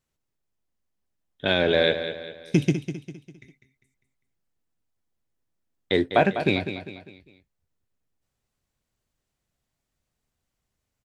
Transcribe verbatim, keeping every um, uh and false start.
Hágale, a ver. El parque.